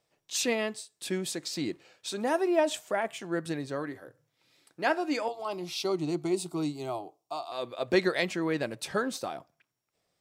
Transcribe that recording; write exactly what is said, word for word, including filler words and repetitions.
chance to succeed. So now that he has fractured ribs and he's already hurt, now that the O-line has showed you they're basically, you know, a, a bigger entryway than a turnstile,